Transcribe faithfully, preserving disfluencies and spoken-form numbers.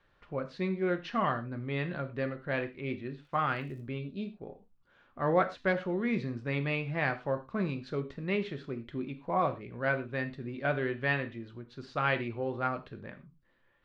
To what singular charm the men of democratic ages find in being equal, or what special reasons they may have for clinging so tenaciously to equality rather than to the other advantages which society holds out to them.